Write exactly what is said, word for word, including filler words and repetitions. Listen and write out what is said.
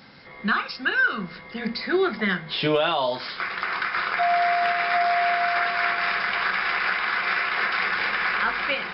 Nice move. There are two of them. Two L's. I'll spin.